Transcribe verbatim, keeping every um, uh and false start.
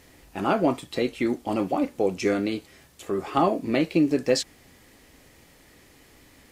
and I want to take you on a whiteboard journey through how making the desk